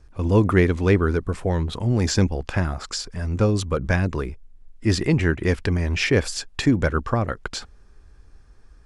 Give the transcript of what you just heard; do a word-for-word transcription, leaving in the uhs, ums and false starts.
A low grade of labor that performs only simple tasks, and those but badly, is injured if demand shifts to better products.